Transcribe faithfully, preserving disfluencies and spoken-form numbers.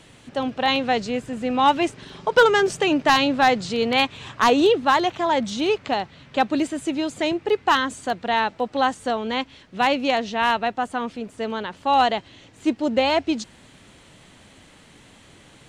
Então, para invadir esses imóveis, ou pelo menos tentar invadir, né? Aí vale aquela dica que a Polícia Civil sempre passa para a população, né? Vai viajar, vai passar um fim de semana fora, se puder pedir